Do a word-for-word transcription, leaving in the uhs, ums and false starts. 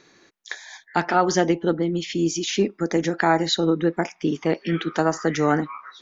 A causa dei problemi fisici, poté giocare solo due partite in tutta la stagione.